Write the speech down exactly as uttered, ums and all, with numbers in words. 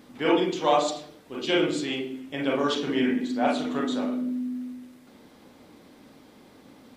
building trust, legitimacy in diverse communities. That's the crux of it.